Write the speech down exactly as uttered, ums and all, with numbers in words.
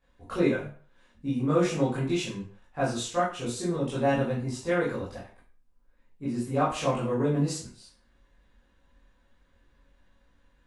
Clear, the emotional condition has a structure similar to that of an hysterical attack. It is the upshot of a reminiscence.